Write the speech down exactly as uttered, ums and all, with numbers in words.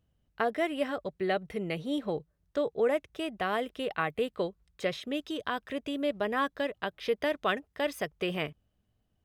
अगर यह उपलब्ध नहीं हो तो उड़द के दाल के आटे को चश्मे की आकृति में बनाकर अक्षितर्पण कर सकते हैं।